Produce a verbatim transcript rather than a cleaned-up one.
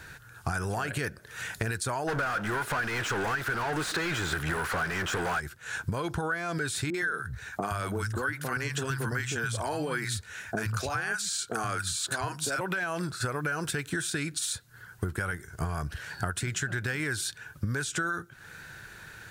I like right. it. And it's all about your financial life and all the stages of your financial life. Mo Param is here uh, with great financial information as always. And class, uh, come, settle down, settle down, take your seats. We've got a, um, our teacher today is Mister